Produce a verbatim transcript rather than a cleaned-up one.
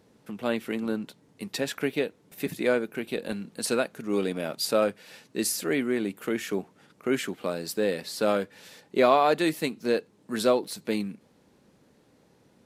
from playing for England in Test cricket, fifty over cricket, and, and so that could rule him out. So there's three really crucial crucial players there. So yeah, I do think that results have been